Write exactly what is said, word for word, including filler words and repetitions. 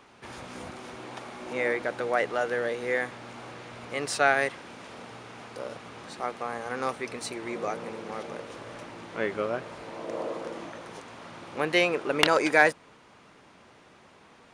Here, you got the white leather right here. Inside, the sock line. I don't know if you can see Reebok anymore, but... There you go, back. One thing, let me know what you guys...